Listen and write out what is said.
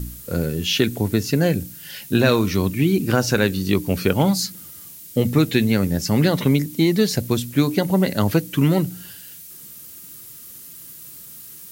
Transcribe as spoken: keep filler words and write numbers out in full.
euh, chez le professionnel. Là, aujourd'hui, grâce à la visioconférence, on peut tenir une assemblée entre midi et deux. Ça pose plus aucun problème. Et en fait, tout le monde...